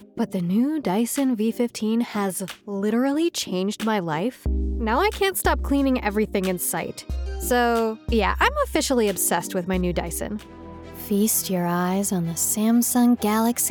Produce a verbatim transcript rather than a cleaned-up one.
But the new Dyson V fifteen has literally changed my life. Now I can't stop cleaning everything in sight. So yeah, I'm officially obsessed with my new Dyson. Feast your eyes on the Samsung Galaxy